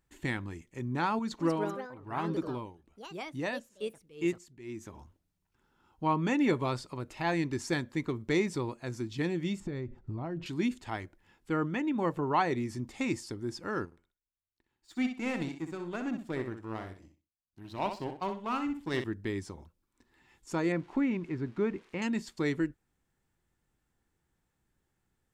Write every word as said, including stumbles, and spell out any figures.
family and now is grown, grown around, around the globe. globe. Yes, yes, it's, it's basil. It's basil. While many of us of Italian descent think of basil as the Genovese large leaf type, there are many more varieties and tastes of this herb. Sweet Danny is a lemon-flavored variety. There's also a lime-flavored basil. Siam Queen is a good anise-flavored